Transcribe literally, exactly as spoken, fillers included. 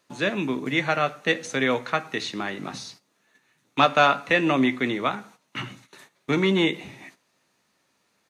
全部売り払ってそれを買ってしまいます。また天の御国は海に